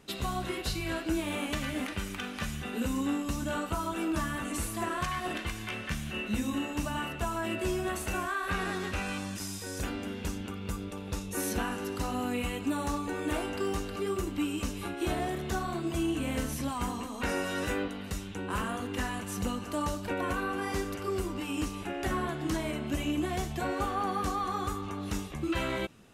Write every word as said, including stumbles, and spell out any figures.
Powiem ci od niej, ľudovoli mladý star, ľúbav to je divná stvar. Svatko jednou nekog ľúbi, jer to nie je zlo. Al kad zbog tog pamet gubi, tad me brine to.